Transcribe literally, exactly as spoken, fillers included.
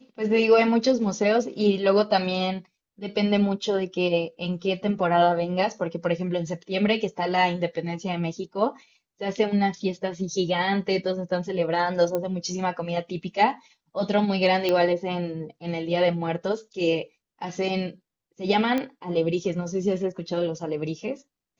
Pues te digo, hay muchos museos y luego también depende mucho de que en qué temporada vengas, porque por ejemplo en septiembre que está la Independencia de México, se hace una fiesta así gigante, todos están celebrando, se hace muchísima comida típica. Otro muy grande igual es en, en el Día de Muertos, que hacen, se llaman alebrijes, no sé si has escuchado de los alebrijes.